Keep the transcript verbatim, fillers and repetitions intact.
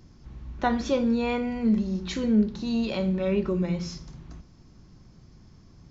Tham Sien Yen Lee Choon Kee and Mary Gomes